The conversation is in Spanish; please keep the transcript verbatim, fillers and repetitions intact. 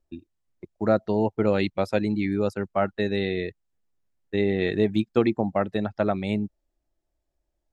que cura a todos, pero ahí pasa el individuo a ser parte de, de, de Victor y comparten hasta la mente.